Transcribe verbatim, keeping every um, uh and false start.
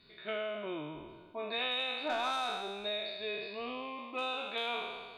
curve. One dance hard, the next day's rude but a go.